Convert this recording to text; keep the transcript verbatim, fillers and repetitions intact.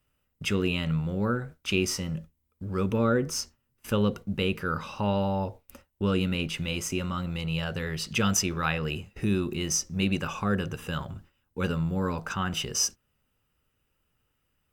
Julianne Moore, Jason Robards, Philip Baker Hall, William H. Macy, among many others. John C. Reilly, who is maybe the heart of the film or the moral conscience.